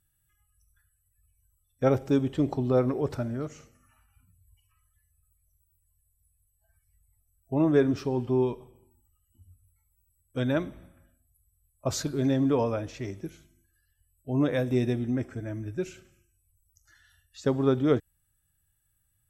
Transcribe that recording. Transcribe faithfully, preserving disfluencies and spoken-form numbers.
Yarattığı bütün kullarını O tanıyor. Onun vermiş olduğu önem, asıl önemli olan şeydir. Onu elde edebilmek önemlidir. İşte burada diyor